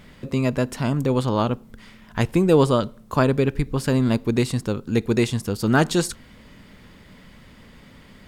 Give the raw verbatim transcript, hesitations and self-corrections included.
I think at that time there was a lot of, I think there was a quite a bit of people selling liquidation stuff, liquidation stuff. So not just